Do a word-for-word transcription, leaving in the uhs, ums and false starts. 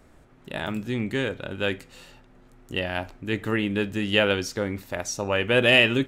Yeah, I'm doing good. I, like, yeah, the green, the, the yellow is going fast away. But hey, look